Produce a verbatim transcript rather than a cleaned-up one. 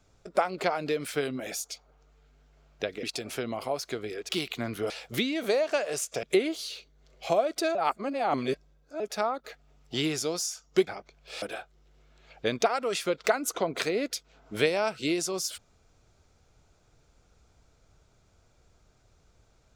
Danke an dem Film ist, der ich den Film auch ausgewählt, gegnen würde. Wie wäre es denn, ich heute ab meinem Alltag Jesus begab würde? Denn dadurch wird ganz konkret, wer Jesus